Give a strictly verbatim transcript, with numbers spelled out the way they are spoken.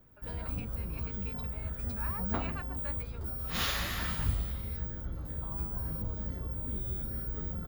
Hablo de la gente de viajes que he hecho, me han dicho, ah, tú viajas bastante. Yo,